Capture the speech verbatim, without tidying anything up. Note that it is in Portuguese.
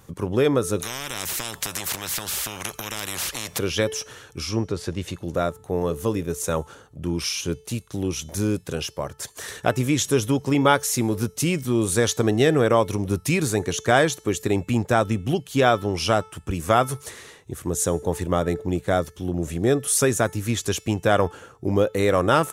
problemas. Agora, a falta de informação sobre horários e trajetos junta-se a dificuldade com a validação dos títulos de transporte. Ativistas do Climáximo detidos esta manhã no aeródromo de Tires, em Cascais, depois de terem pintado e bloqueado um jato privado. Informação confirmada em comunicado pelo movimento. Seis ativistas pintaram uma aeronave